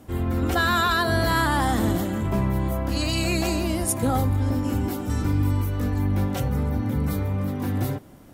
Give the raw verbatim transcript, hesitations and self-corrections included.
My life is complete.